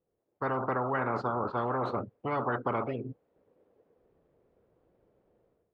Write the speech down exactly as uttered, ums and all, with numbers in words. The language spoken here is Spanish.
pero, pero buena, sab- sabrosa. Bueno, pues para ti.